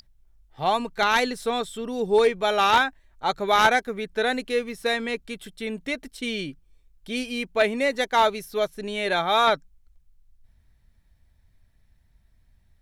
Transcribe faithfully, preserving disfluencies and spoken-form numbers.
हम काल्हिसँ शुरू होयवला अखबारक वितरणके विषयमे किछु चिन्तित छी। की ई पहिने जकाँ विश्वसनीय रहत?